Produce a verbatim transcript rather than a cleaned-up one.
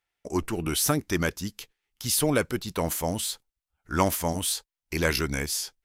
autour de cinq thématiques qui sont la petite enfance, l'enfance et la jeunesse.